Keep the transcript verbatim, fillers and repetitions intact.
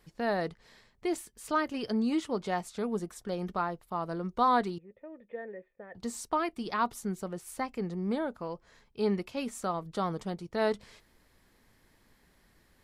third. This slightly unusual gesture was explained by Father Lombardi, who told journalists that despite the absence of a second miracle in the case of John the twenty-third,